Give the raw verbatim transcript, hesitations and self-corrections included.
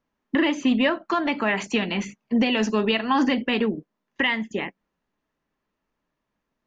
Recibió condecoraciones de los gobiernos del Perú, Francia,